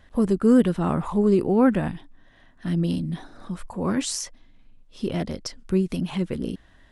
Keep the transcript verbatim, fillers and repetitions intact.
For the good of our holy order, I mean, of course," he added, breathing heavily.